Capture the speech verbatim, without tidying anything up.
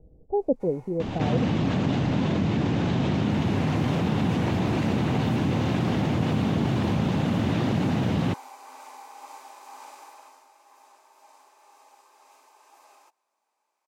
Perfectly, he replied.